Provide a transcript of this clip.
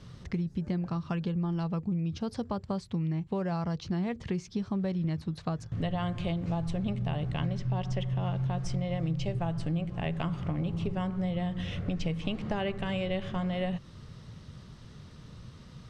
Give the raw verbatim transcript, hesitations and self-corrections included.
Գրիպի դեմ կանխարգելման լավագույն միջոցը պատվաստումն է, որը առաջնահերթ ռիսկի խմբերին է ցուցված։ Դրանք են վաթսունհինգ տարեկանից բարձր քաղաքացիները, մինչև վաթսունհինգ տարեկան քրոնիկ հիվանդները, մինչև հինգ տարեկան երեխաները։